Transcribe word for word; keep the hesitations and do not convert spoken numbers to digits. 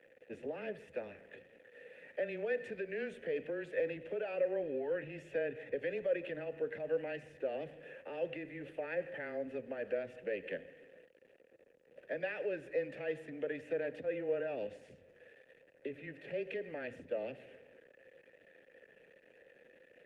his livestock. And he went to the newspapers and he put out a reward. He said, if anybody can help recover my stuff, I'll give you five pounds of my best bacon. And that was enticing, but he said, I tell you what else. If you've taken my stuff,